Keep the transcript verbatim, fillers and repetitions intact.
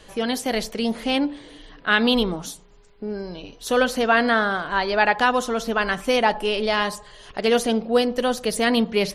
Se restringen a mínimos. Solo se van a, a llevar a cabo, solo se van a hacer aquellas, aquellos encuentros que sean imprescindibles.